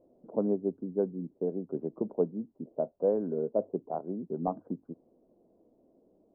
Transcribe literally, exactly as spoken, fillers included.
Premiers épisodes d'une série que j'ai coproduite qui s'appelle Passé Paris de Marc Fitoussi.